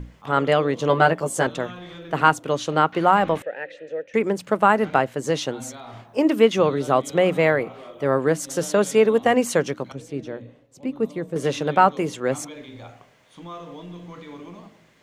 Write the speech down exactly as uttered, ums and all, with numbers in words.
Palmdale Regional Medical Center. The hospital shall not be liable for actions or treatments provided by physicians. Individual results may vary. There are risks associated with any surgical procedure. Speak with your physician about these risks.